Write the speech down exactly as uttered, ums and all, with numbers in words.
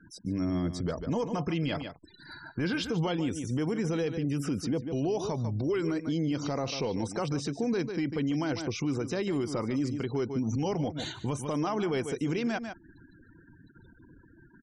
тебя. Ну вот, например, лежишь ты в больнице, тебе вырезали аппендицит, тебе плохо, больно и нехорошо. Но с каждой секундой ты понимаешь, что швы затягиваются, организм приходит в норму, восстанавливается, и время